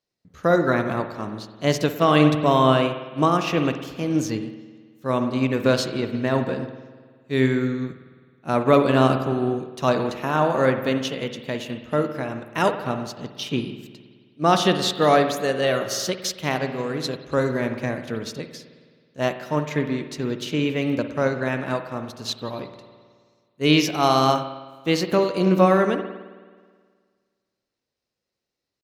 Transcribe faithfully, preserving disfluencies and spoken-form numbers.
Program outcomes, as defined by Marsha McKenzie from the University of Melbourne, who uh, wrote an article titled How Are Adventure Education Program Outcomes Achieved? Marsha describes that there are six categories of program characteristics that contribute to achieving the program outcomes described. These are physical environment,